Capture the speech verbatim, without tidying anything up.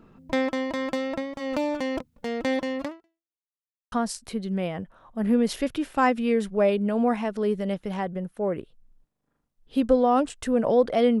Constituted man, on whom his fifty-five years weighed no more heavily than if it had been forty. He belonged to an old Edinburgh